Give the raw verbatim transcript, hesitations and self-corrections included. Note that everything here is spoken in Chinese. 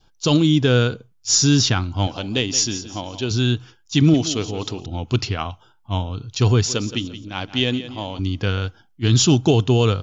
中医的思想哦很类似哦，就是金木水火土哦不调哦就会生病，哪边哦你的元素过多了